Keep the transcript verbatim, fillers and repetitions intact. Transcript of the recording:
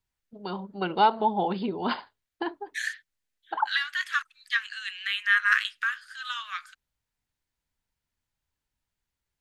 เหมือนเหมือนว่าโมโหหิวอะ แล้วได้ทำอย่างอื่นในนาระอีกปะคือเราอะ